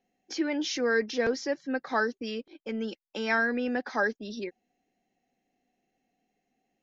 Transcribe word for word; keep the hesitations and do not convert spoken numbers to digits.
To ensure Joseph McCarthy in the Army McCarthy Hearing.